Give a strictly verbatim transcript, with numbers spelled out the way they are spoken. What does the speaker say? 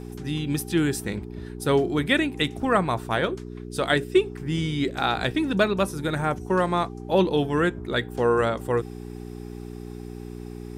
the mysterious thing. So we're getting a Kurama file. So I think the uh, I think the battle bus is gonna have Kurama all over it, like for uh, for.